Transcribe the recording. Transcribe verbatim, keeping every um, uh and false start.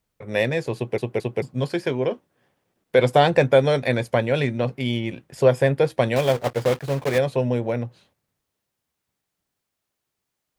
nenes o súper, súper, súper, no estoy seguro, pero estaban cantando en, en español y, no, y su acento español, a, a pesar de que son coreanos, son muy buenos.